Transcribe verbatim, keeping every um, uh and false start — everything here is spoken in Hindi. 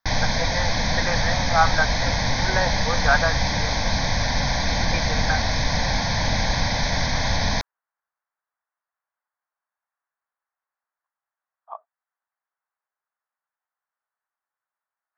अकेले अकेले रहेंगे आप लगते स्कूल लाइफ बहुत ज़्यादा अच्छी है, किसी की चिंता नहीं।